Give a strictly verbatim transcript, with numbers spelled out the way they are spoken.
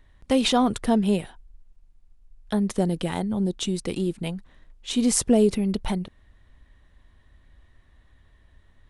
They shan't come here." And then again, on the Tuesday evening, she displayed her independence.